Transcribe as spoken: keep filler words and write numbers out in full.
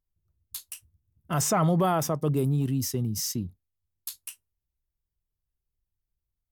asaa mụbaa asatọ ga-enye iri ise na isii.